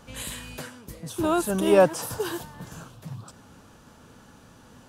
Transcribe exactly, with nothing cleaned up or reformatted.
Es funktioniert.